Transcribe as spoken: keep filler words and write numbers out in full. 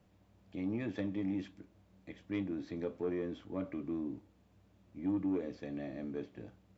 Can you scientifically explain to Singaporeans what do you do as an ambassador?